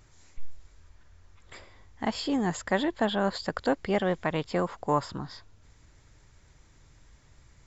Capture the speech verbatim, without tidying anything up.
афина скажи пожалуйста кто первый полетел в космос